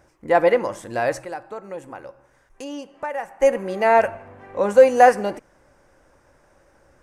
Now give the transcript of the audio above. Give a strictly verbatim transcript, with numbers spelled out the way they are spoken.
Ya veremos, la verdad es que el actor no es malo. Y para terminar, os doy las noticias.